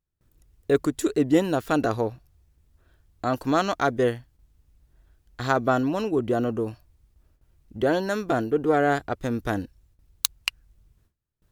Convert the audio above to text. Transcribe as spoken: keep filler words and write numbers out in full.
Ekutu ebien na fa da hɔ. Ankoma no aber. Ahabammono wɔ dua no do. Dua no ne mban dodow ara apempan.